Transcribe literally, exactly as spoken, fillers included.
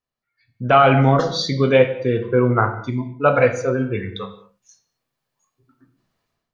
Dalmor si godette per un attimo la brezza del vento.